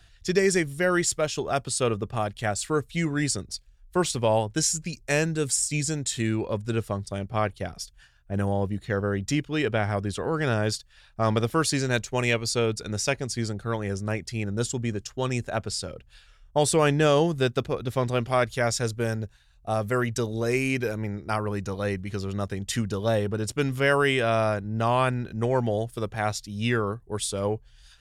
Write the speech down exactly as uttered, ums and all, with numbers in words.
Today is a very special episode of the podcast for a few reasons. First of all, this is the end of season two of the Defunctland podcast. I know all of you care very deeply about how these are organized, um, but the first season had twenty episodes, and the second season currently has nineteen, and this will be the twentieth episode. Also, I know that the Defunctland podcast has been uh, very delayed. I mean, not really delayed because there's nothing to delay, but it's been very uh, non-normal for the past year or so.